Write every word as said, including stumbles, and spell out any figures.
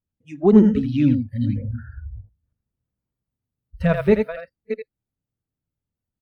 you wouldn't be you anymore. To have victory